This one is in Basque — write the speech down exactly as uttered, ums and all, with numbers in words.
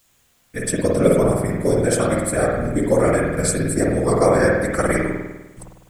Etxeko telefono finkoen desagertzeak mugikorraren presentzia mugagabea ekarri du.